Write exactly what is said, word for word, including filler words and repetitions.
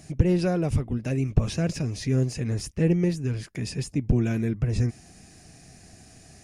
Empresa la facultat d'imposar sancions en els termes dels que s'estipula en el present